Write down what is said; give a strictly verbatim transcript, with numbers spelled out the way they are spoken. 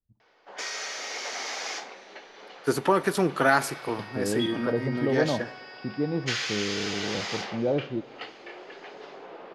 Se supone que es un clásico, okay. ese y una, por ejemplo, bueno, si tienes este, oportunidades